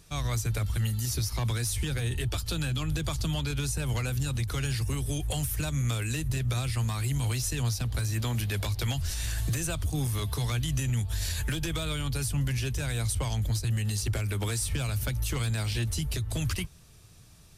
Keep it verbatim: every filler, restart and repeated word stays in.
Cet après-midi, ce sera Bressuire et, et Parthenay. Dans le département des Deux-Sèvres, l'avenir des collèges ruraux enflamme les débats. Jean-Marie Morisset, ancien président du département, désapprouve. Coralie Desnoux. Le débat d'orientation budgétaire hier soir en conseil municipal de Bressuire, la facture énergétique complique